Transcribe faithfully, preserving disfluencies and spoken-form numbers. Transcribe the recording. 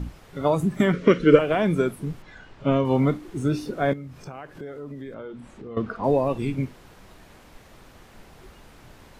rausnehmen und wieder reinsetzen. Äh, womit sich ein Tag, der irgendwie als äh, grauer Regen